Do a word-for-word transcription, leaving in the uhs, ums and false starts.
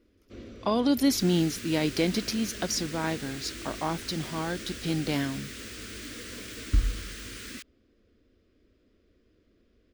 All of this means the identities of survivors are often hard to pin down.